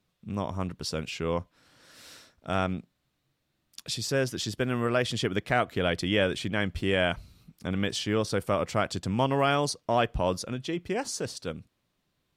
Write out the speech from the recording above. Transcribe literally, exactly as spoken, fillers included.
Not one hundred percent sure. Um, she says that she's been in a relationship with a calculator, yeah, that she named Pierre, and admits she also felt attracted to monorails, iPods, and a G P S system.